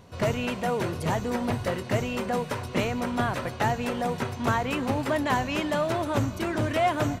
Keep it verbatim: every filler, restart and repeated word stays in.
કરી દઉં જાદુ મંતર કરી દઉં, પ્રેમમાં પટાવી લઉં, મારી હું બનાવી લઉં હમચુડું રે હમ